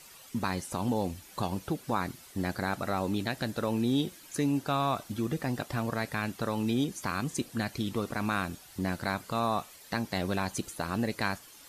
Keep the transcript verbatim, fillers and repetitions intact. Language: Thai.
บ่ายสองโมงของทุกวันนะครับเรามีนัดกันตรงนี้ซึ่งก็อยู่ด้วยกันกับทางรายการตรงนี้สามสิบนาทีโดยประมาณนะครับก็ตั้งแต่เวลา สิบสามนาฬิกา